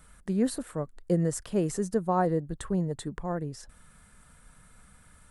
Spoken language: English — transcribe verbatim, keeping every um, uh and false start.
The usufruct in this case is divided between the two parties.